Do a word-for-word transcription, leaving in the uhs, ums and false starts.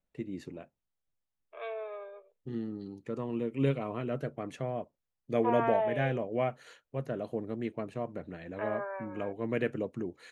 ที่ดีสุดละอืมอืมก็ต้องเลือกเลือกเอาฮะแล้วแต่ความชอบเราใช่เราบอกไม่ได้หรอกว่าว่าแต่ละคนเขามีความชอบแบบไหนแล้วอ่ก็าเราก็ไม่ได้ไปลบหลู่